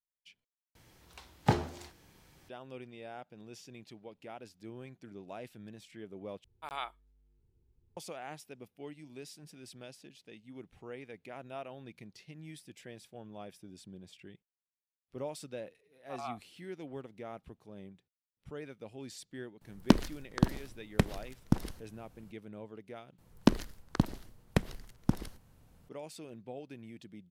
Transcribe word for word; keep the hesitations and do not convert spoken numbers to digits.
Downloading the app and listening to what God is doing through the life and ministry of the Well. Uh-huh. Also ask that before you listen to this message, that you would pray that God not only continues to transform lives through this ministry, but also that as uh-huh. you hear the word of God proclaimed, pray that the Holy Spirit will convict you in areas that your life has not been given over to God, but also embolden you to be